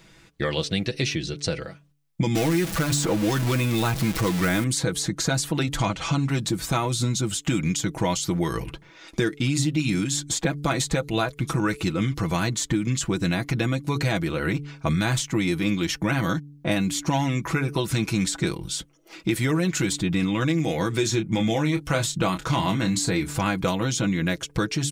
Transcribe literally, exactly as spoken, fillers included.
You're listening to Issues, et cetera. Memoria Press award-winning Latin programs have successfully taught hundreds of thousands of students across the world. Their easy-to-use, step-by-step Latin curriculum provides students with an academic vocabulary, a mastery of English grammar, and strong critical thinking skills. If you're interested in learning more, visit memoria press dot com and save five dollars on your next purchase.